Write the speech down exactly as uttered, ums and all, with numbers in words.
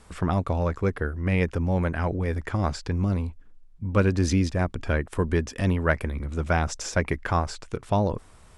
from alcoholic liquor may at the moment outweigh the cost in money, but a diseased appetite forbids any reckoning of the vast psychic cost that follows.